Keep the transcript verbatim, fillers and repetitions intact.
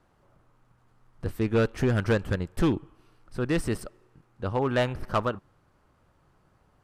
the figure three hundred twenty-two. So this is the whole length covered